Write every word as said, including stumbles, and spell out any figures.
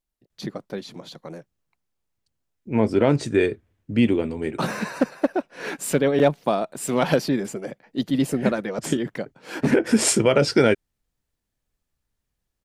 違ったりしましたかね。まずランチでビールが飲める。それはやっぱ素晴らしいですね。イギリスならではとすいうか。素晴らしくない